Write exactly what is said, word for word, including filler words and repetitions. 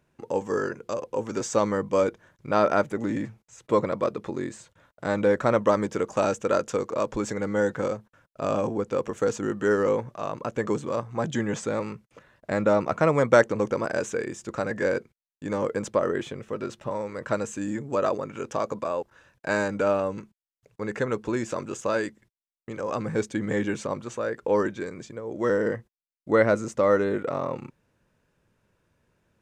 over uh, over the summer, but not actively spoken about the police. And it kind of brought me to the class that I took, uh, Policing in America, uh, with uh, Professor Ribeiro. Um, I think it was uh, my junior sem. And um, I kind of went back and looked at my essays to kind of get, you know, inspiration for this poem and kind of see what I wanted to talk about. And um, when it came to police, I'm just like, you know, I'm a history major, so I'm just like, origins, you know, where where has it started? Um,